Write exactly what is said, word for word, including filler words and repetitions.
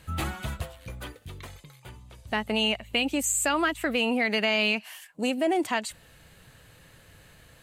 Bethany, thank you so much for being here today. We've been in touch